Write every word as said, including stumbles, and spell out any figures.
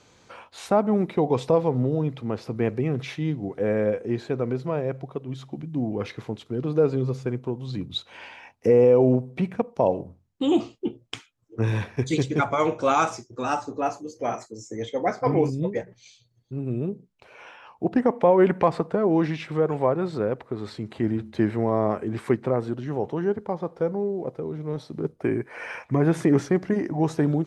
Sabe um que eu gostava muito, mas também é bem antigo? É, esse é da mesma época do Scooby-Doo. Acho que foi um dos primeiros desenhos a serem produzidos. É o Pica-Pau. Hum, gente, Pica-Pau é um clássico, clássico, clássico dos clássicos. Assim. Acho que é o mais famoso, se Uhum, bobear. uhum. O Pica-Pau, ele passa até hoje, tiveram várias épocas, assim, que ele teve uma... Ele foi trazido de volta. Hoje ele passa até no... até hoje no S B T. Mas, assim, eu sempre gostei muito